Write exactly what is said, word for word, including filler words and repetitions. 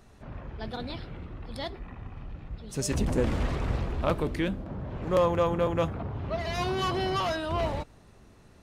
La dernière Tilted. Ça c'est Tilted. Ah quoique. Oula oula oula oula.